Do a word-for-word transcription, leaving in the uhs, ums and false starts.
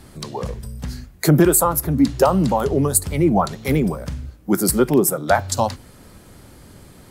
in the world. Computer science can be done by almost anyone, anywhere, with as little as a laptop